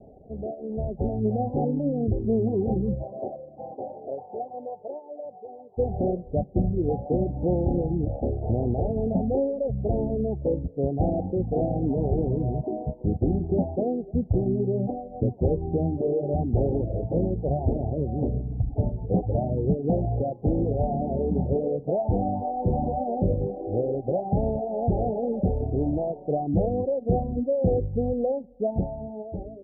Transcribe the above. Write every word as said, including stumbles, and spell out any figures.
Bella fila all'inizio, siamo fra la gente per capire che poi non è un amore strano questo nato tra noi. Ti dico sei sicuro che questo è un vero amore, vedrai, vedrai e lo capirai, vedrai, vedrai, il nostro amore grande tu lo sai.